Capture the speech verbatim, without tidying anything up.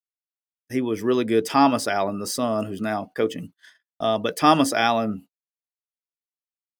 he was really good. Thomas Allen, the son, who's now coaching. Uh, but Thomas Allen